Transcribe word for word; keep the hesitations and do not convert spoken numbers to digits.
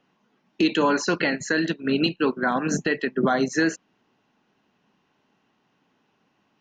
It also cancelled many programs that advisors